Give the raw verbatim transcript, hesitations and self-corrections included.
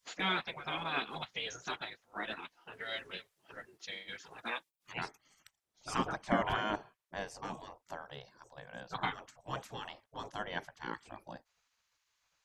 Scott, I think with all the, all the fees and stuff, like it's right at one hundred, maybe one hundred two or something like that. Yeah. South Dakota is about one thirty, I believe it is. Okay. one twenty, one thirty after tax, roughly.